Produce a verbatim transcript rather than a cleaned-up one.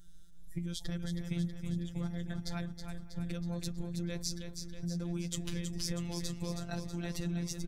Feel step and feel is right and time, time, get multiple bullets, and the way to play to sell multiple and as bullet at least.